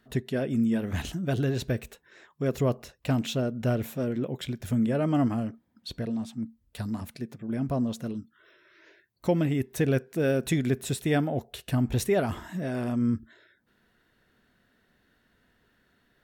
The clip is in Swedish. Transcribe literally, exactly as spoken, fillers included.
tycker jag inger väldigt, väldigt respekt. Och jag tror att kanske därför också lite fungerar med de här spelarna som kan ha haft lite problem på andra ställen. Kommer hit till ett eh, tydligt system och kan prestera. Um,